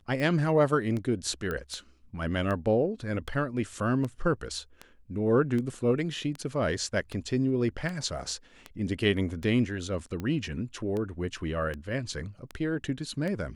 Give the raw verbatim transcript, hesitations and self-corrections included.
I am, however, in good spirits. My men are bold and apparently firm of purpose, nor do the floating sheets of ice that continually pass us, indicating the dangers of the region toward which we are advancing, appear to dismay them.